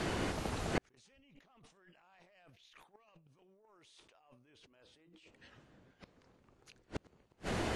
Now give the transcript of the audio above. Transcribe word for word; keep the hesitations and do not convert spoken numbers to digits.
If it's any comfort, I have scrubbed the worst of this message.